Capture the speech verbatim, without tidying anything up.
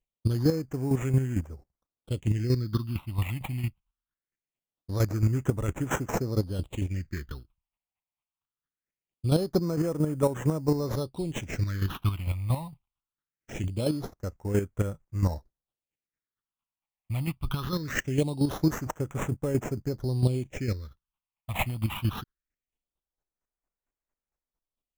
Но я этого уже не видел, как и миллионы других его жителей, в один миг обратившихся в радиоактивный пепел. На этом, наверное, и должна была закончиться моя история, но всегда есть какое-то «но». На миг показалось, что я могу услышать, как осыпается пеплом мое тело, а следующий